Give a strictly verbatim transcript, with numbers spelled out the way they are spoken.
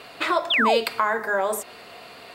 help make our girls